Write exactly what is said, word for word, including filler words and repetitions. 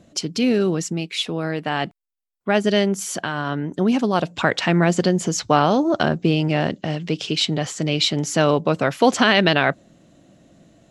to do was make sure that residents, um, and we have a lot of part-time residents as well, uh, being a, a vacation destination. So both our full-time and our